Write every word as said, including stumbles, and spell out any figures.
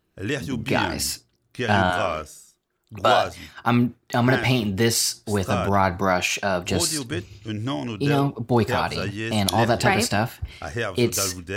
guys. Uh, but I'm I'm going to paint this with a broad brush of just, you know, boycotting and all that type right. of stuff. It's